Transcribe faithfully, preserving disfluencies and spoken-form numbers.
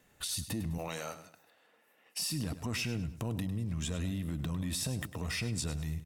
Cité de Montréal. Si la prochaine pandémie nous arrive dans les cinq prochaines années,